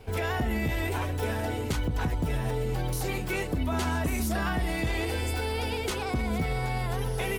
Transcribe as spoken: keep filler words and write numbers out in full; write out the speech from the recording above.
Got it, I got it, I got it. She get the body started.